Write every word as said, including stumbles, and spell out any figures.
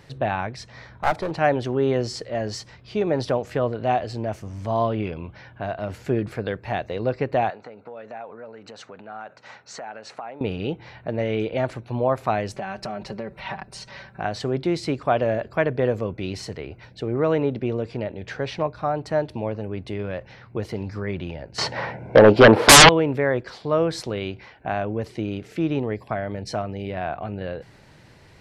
bags. Oftentimes we as, as humans don't feel that that is enough volume uh, of food for their pet. They look at that and think, boy, that really just would not satisfy me, and they anthropomorphize that onto their pets. Uh, so we do see quite a, quite a bit of obesity. So we really need to be looking at nutritional content more than we do it with ingredients. And again, following very closely uh, with the feeding requirements on the, uh, on the